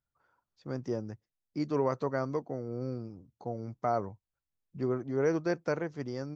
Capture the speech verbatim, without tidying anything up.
¿Sí me entiendes? Y tú lo vas tocando con un, con un palo. Yo, creo- yo creo que tú te estás refiriendo